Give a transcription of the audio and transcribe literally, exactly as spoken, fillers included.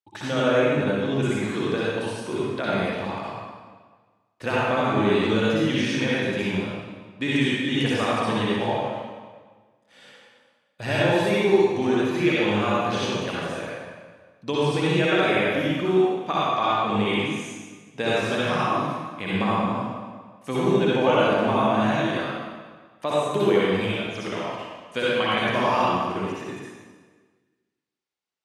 Knöla in den under sin kudde och spurta ner för pappa. Trappan går i hundratio kilometer i timmen. Det är typ lika snabbt som en gepard. Hemma hos Viggo bor det tre och en halv person kan man säga. De som är hela är Viggo, pappa och Nils. Den som är halv är mamma. För hon är bara där på mamma-helgen. Fast då är hon helt såklart. För man kan inte vara halv på riktigt.